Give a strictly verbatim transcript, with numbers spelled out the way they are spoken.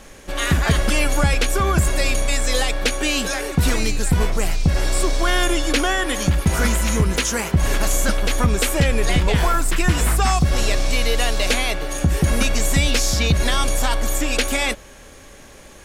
I get right to it, stay busy like a bee. Kill niggas with rap, so where the humanity? Crazy on the track, I suffer from insanity. My words kill you softly, I did it underhanded. Niggas ain't shit, now I'm talking to your can.